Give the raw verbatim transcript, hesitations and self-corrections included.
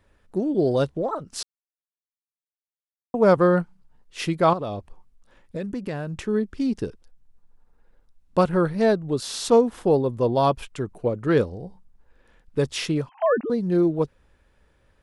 school at once. However, she got up and began to repeat it. But her head was so full of the lobster quadrille that she hardly knew what